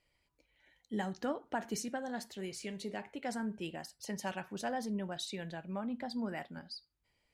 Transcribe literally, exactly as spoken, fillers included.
L'autor participa de les tradicions didàctiques antigues, sense refusar les innovacions harmòniques modernes.